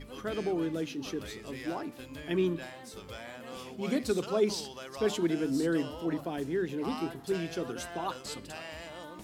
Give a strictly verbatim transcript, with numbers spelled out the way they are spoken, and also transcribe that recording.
incredible relationships of life. I mean, you get to the place, especially when you've been married forty-five years, you know, we can complete each other's thoughts sometimes.